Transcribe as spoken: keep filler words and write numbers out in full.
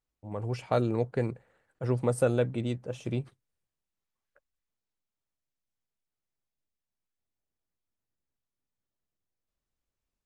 وملهوش حل. ممكن اشوف مثلا لاب جديد اشتريه.